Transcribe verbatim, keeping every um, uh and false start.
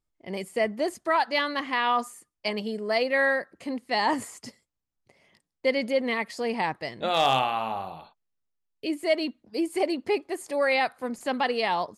And it said this brought down the house, and he later confessed that it didn't actually happen. Ah. He said he he said he picked the story up from somebody else.